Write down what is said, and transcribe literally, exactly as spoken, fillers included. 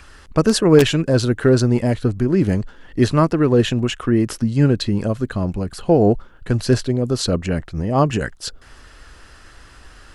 But this relation, as it occurs in the act of believing, is not the relation which creates the unity of the complex whole, consisting of the subject and the objects.